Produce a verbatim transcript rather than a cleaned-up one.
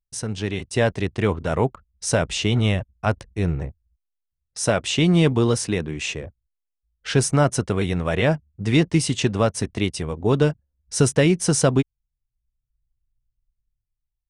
мессенджере «Театре трех дорог» сообщение от Инны. Сообщение было следующее. шестнадцатого января две тысячи двадцать третьего года состоится событие